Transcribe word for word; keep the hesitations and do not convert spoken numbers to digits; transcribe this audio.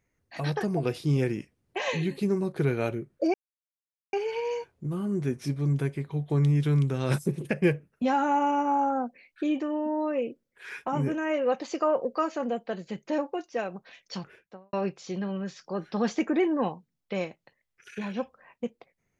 頭がひんやり。雪の枕がある。えなんで自分だけここにいるんだ、みたいいやー、ひどい。な。ね。危ない。私がお母さんだったら絶対怒っちゃう。ちょっと、うちの息子どうしてくれんのって。いや、よく、え、